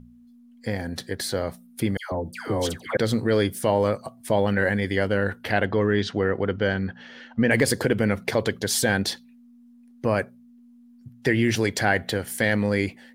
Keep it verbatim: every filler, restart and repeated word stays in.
and it's a female host. It doesn't really fall fall under any of the other categories where it would have been. I mean, I guess it could have been of Celtic descent, but they're usually tied to family